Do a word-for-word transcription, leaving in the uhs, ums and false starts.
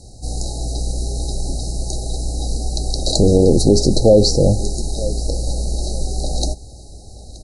So it was listed twice though.